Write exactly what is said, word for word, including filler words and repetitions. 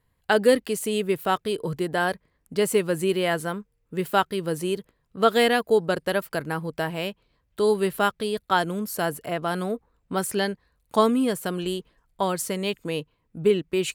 اگر کسی وفاقی عہدیدار جیسے وزیر اعظم، وفاقی وزیر وغیرہ کو برطرف کرنا ہوتا ہے تو وفاقی قانون ساز ایوانوں مثلاً قومی اسمبلی اور سینیٹ میں بل پیش